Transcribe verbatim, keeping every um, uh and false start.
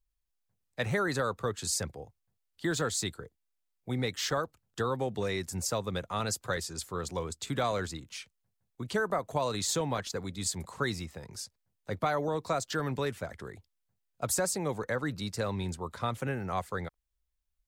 At Harry's, our approach is simple. Here's our secret. We make sharp, durable blades and sell them at honest prices for as low as two dollars each. We care about quality so much that we do some crazy things, like buy a world-class German blade factory. Obsessing over every detail means we're confident in offering